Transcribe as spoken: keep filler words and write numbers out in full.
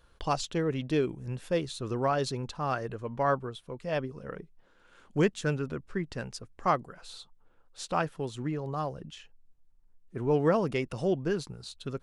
posterity do in face of the rising tide of a barbarous vocabulary, which, under the pretense of progress, stifles real knowledge? It will relegate the whole business to the